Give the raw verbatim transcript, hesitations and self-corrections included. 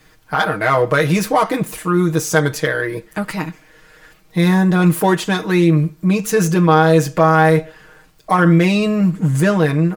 I don't know, but he's walking through the cemetery. Okay. And unfortunately meets his demise by our main villain,